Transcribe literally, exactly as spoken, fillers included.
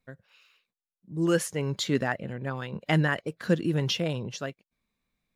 listening to that inner knowing, and that it could even change. Like